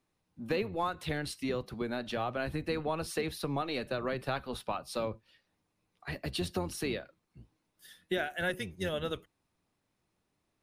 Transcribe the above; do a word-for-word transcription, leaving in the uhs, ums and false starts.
they want Terrence Steele to win that job, and I think they want to save some money at that right tackle spot. So I, I just don't see it. Yeah, and I think, you know, another